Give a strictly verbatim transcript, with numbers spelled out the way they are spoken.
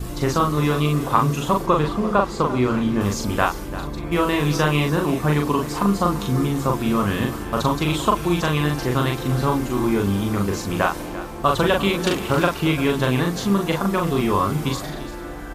재선 의원인 광주 서구갑의 송갑석 의원을 임명했습니다. 정책위원회 의장에는 오팔육 그룹 삼선 김민석 의원을, 정책위 수석부의장에는 재선의 김성주 의원이 임명됐습니다. 전략기획, 전략기획위원장에는 친문계 한병도 의원,